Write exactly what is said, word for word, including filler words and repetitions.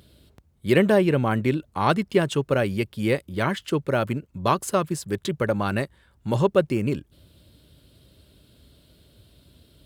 இரண்டாயிரம் ஆண்டில் ஆதித்யா சோப்ரா இயக்கிய யாஷ் சோப்ராவின் பாக்ஸ் ஆஃபிஸ் வெற்றிப் படமான மொஹப்பத்தேனில்